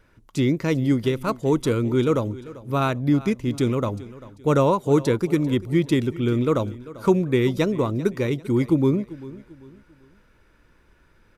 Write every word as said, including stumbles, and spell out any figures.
triển khai nhiều giải pháp hỗ trợ người lao động và điều tiết thị trường lao động, qua đó hỗ trợ các doanh nghiệp duy trì lực lượng lao động, không để gián đoạn đứt gãy chuỗi cung ứng.